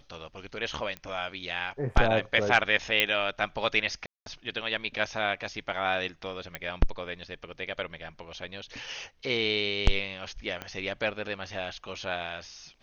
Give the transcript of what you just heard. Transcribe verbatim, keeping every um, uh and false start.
todo, porque tú eres joven todavía. Exacto. Para empezar de cero, tampoco tienes que... Yo tengo ya mi casa casi pagada del todo, se me quedan un poco de años de hipoteca, pero me quedan pocos años. Eh, hostia, sería perder demasiadas cosas